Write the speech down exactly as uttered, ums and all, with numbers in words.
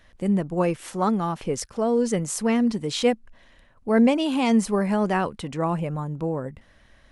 Then the boy flung off his clothes and swam to the ship, where many hands were held out to draw him on board.